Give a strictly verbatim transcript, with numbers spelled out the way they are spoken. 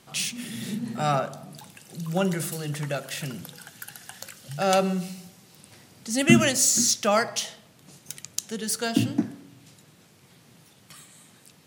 Uh, wonderful introduction. Um, does anybody want to start the discussion?